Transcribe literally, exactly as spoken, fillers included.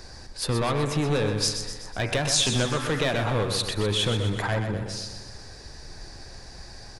So long as he lives, a guest should never forget a host who has shown him kindness.